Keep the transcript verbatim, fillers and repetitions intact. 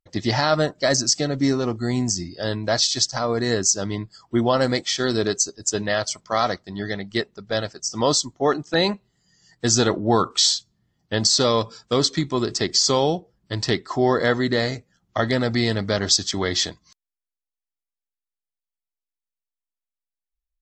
If you haven't, guys, it's going to be a little greensy, and that's just how it is. I mean, we want to make sure that it's it's a natural product and you're going to get the benefits. The most important thing is that it works. And so those people that take Soul and take Core every day are going to be in a better situation.